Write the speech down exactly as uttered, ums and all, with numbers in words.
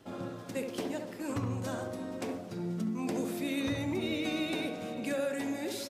Pek yakında bu filmi görmüş